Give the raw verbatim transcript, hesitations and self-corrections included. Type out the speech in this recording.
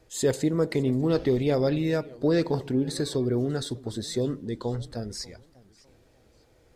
Se afirma que ninguna teoría válida puede construirse sobre una suposición de constancia.